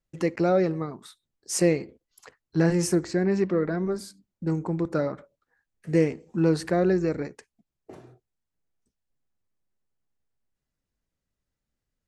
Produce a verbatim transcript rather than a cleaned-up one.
El teclado y el mouse. C. Las instrucciones y programas de un computador. D. Los cables de red.